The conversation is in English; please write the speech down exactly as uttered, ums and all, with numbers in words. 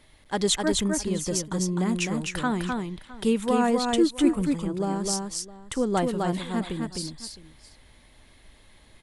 A discrepancy of this unnatural kind gave rise too frequently, alas, to a life of unhappiness.